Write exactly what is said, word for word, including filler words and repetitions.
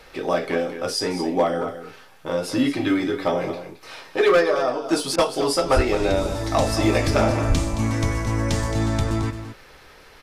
get like a, a single wire. Uh, so you can do either kind. Anyway, I uh, hope this was helpful to somebody, and uh, I'll see you next time.